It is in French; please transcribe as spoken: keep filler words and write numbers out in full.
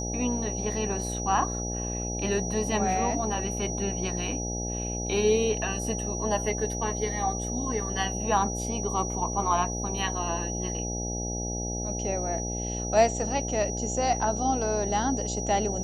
une virée le soir et le deuxième ouais. jour, on avait fait deux virées. Et euh, c'est tout. On n'a fait que trois virées en tout et on a vu un tigre pour, pendant la première euh, virée. Ok, ouais. Ouais, c'est vrai que, tu sais, avant le- l'Inde, j'étais allée au